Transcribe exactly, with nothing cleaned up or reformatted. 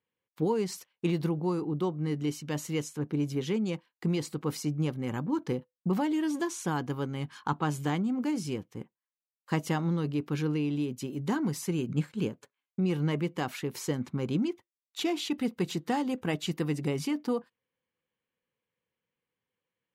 Поезд или другое удобное для себя средство передвижения к месту повседневной работы бывали раздосадованы опозданием газеты. Хотя многие пожилые леди и дамы средних лет, мирно обитавшие в Сент-Мэри-Мид, чаще предпочитали прочитывать газету